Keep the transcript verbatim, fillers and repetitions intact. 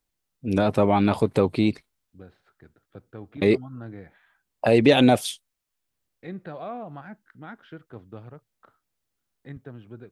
لا طبعا ناخد توكيل. بس كده، فالتوكيل هي... ضمان نجاح. هيبيع نفسه. انت اه معاك معاك شركة في ظهرك. انت مش بدأ